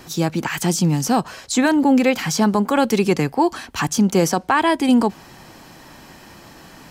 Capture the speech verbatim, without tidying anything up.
기압이 낮아지면서 주변 공기를 다시 한번 끌어들이게 되고 받침대에서 빨아들인 것